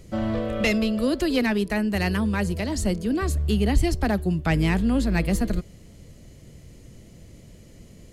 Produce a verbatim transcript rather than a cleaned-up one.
Benvingut, oient habitant de la nau màgica a les set llunes, i gràcies per acompanyar-nos en aquesta